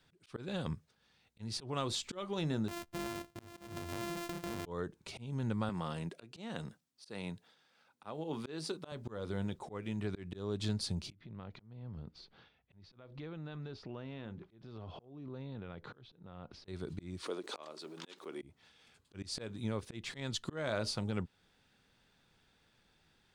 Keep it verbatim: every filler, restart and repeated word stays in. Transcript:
for them. And he said, when I was struggling in the Lord came into my mind again, saying, I will visit thy brethren according to their diligence in keeping my commandments. And he said, I've given them this land. It is a holy land, and I curse it not, save it be for the cause of iniquity. But he said, you know, if they transgress, I'm going to